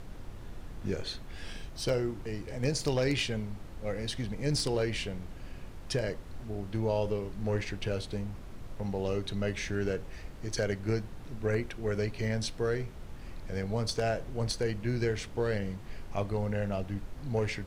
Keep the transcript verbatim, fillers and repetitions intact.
Yes. So a, an installation, or excuse me, insulation tech will do all the moisture testing from below to make sure that it's at a good rate where they can spray. And then once that, once they do their spraying, I'll go in there and I'll do moisture